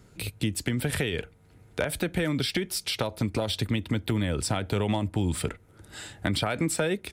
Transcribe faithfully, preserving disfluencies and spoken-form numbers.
gibt es beim Verkehr. Die F D P unterstützt die Stadtentlastung mit einem Tunnel, sagt Roman Pulver. Entscheidend sei,